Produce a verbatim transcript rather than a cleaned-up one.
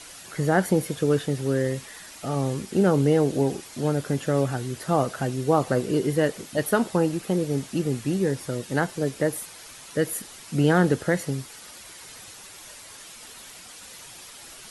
Because I've seen situations where, um, you know, men will want to control how you talk, how you walk. Like, i- is that at some point you can't even even be yourself, and I feel like that's that's beyond depressing.